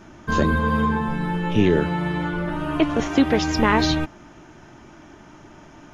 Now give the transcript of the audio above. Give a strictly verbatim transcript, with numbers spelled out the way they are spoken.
thing here. It's the Super Smash